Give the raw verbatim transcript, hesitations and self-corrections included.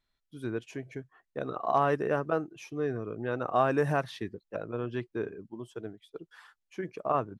düzelir. Çünkü yani aile, yani ben şuna inanıyorum. Yani aile her şeydir. Yani ben öncelikle bunu söylemek istiyorum. Çünkü abi